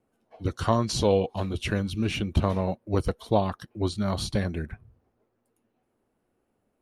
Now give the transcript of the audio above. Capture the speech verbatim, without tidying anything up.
The console on the transmission tunnel with a clock was now standard.